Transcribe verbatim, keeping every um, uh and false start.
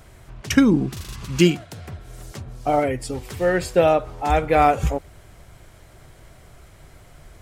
too deep. All right, so first up, I've got